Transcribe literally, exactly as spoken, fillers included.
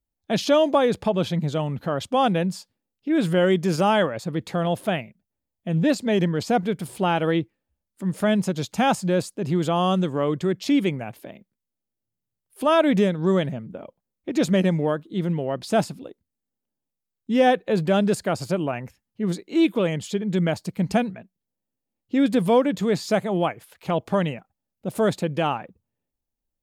As shown by his publishing his own correspondence, he was very desirous of eternal fame, and this made him receptive to flattery from friends such as Tacitus that he was on the road to achieving that fame. Flattery didn't ruin him, though. It just made him work even more obsessively. Yet, as Dunn discusses at length, he was equally interested in domestic contentment. He was devoted to his second wife, Calpurnia. The first had died.